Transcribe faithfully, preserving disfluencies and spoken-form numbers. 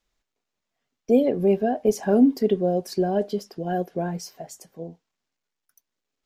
Deer River is home to the world's largest wild rice festival.